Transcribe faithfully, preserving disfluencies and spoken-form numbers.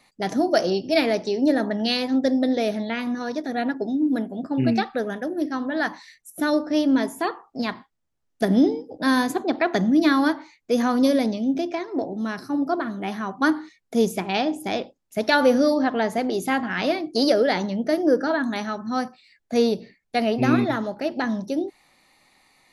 là thú vị. Cái này là kiểu như là mình nghe thông tin bên lề hành lang thôi, chứ thật ra nó cũng mình cũng không có Ừ. chắc được là đúng hay không. Đó là sau khi mà sắp nhập tỉnh, à, sắp nhập các tỉnh với nhau á, thì hầu như là những cái cán bộ mà không có bằng đại học á thì sẽ sẽ sẽ cho về hưu hoặc là sẽ bị sa thải á, chỉ giữ lại những cái người có bằng đại học thôi. Thì Trà nghĩ đó Ừ. là một cái bằng chứng